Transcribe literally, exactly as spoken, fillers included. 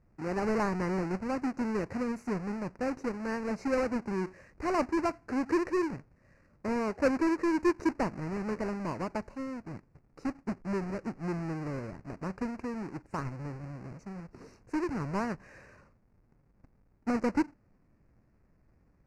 เนี่ยนะเวลานั้นเลยเพราะว่าจริงๆเนี่ยคะแนนเสียงมันแบบใกล้เคียงมากแล้วเชื่อว่าจริงๆถ้าเราพูดว่าคือครึ่งๆเออคนครึ่งๆที่คิดแบบนั้นเนี่ยมันกำลังบอกว่าประเทศเนี่ยคิดอีกมุมแล้วอีกมุมนึงเลยอ่ะแบบว่าครึ่งๆอีกฝ่ายนึงใช่ไหมซึ่งถามว่ามันจะพิ